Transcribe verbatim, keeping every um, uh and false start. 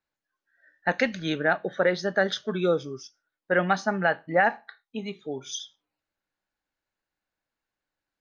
Aquest llibre ofereix detalls curiosos, però m'ha semblat llarg i difús.